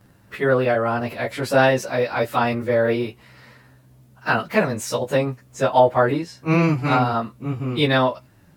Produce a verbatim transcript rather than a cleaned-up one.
purely ironic exercise, I, I find very, I don't know, kind of insulting to all parties. Mm-hmm. Um, mm-hmm. You know,